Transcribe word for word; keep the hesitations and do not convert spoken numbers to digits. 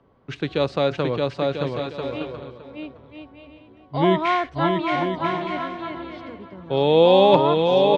Kuştaki asalete bak. Asalete bak. Mük. Mük. Mük. Mük. Oh.